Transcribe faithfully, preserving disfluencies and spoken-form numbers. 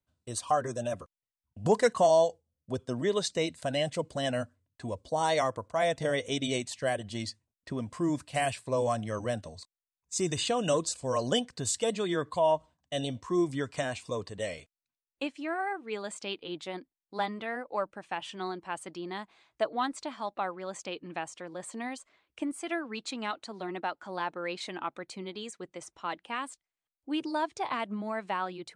is harder than ever. Book a call with the Real Estate Financial Planner to apply our proprietary eighty-eight strategies to improve cash flow on your rentals. See the show notes for a link to schedule your call and improve your cash flow today. If you're a real estate agent, lender, or professional in Pasadena that wants to help our real estate investor listeners, consider reaching out to learn about collaboration opportunities with this podcast. We'd love to add more value to